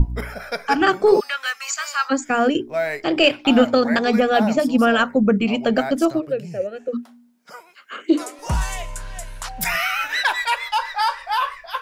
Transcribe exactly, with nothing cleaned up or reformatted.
Karena aku udah nggak bisa sama sekali. Like, kan kayak tidur telentang aja nggak bisa, gimana aku berdiri tegak itu aku nggak bisa banget tuh.